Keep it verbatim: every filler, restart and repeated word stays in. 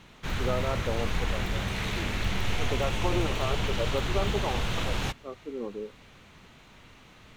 違うなって思ってたんで、ちょっと学校での話とか雑談とかもするので。